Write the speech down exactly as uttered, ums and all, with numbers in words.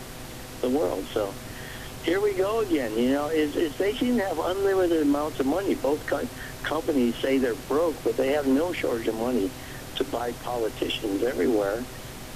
the world. So here we go again. You know, is is they seem to have unlimited amounts of money. Both co companies say they're broke, but they have no shortage of money to buy politicians everywhere.